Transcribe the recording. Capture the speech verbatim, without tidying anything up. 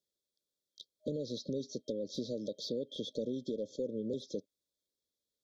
Enesestmõistetavalt sisaldaks see otsus ka riigireformi mõistet.